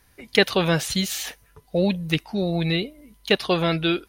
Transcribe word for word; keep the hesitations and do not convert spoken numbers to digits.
quatre-vingt-six route des Courounets, quatre-vingt-deux,